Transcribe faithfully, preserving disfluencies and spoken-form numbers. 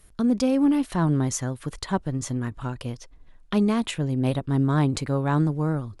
On the day when I found myself with tuppence in my pocket, I naturally made up my mind to go round the world.